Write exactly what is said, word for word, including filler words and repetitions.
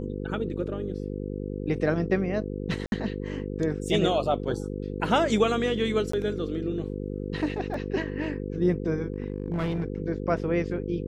Ajá, veinticuatro años. Literalmente mi edad. Entonces, sí, no, el... o sea, pues... Ajá, igual a mí, yo igual soy del dos mil uno. Sí, entonces, imagínate, entonces pasó eso y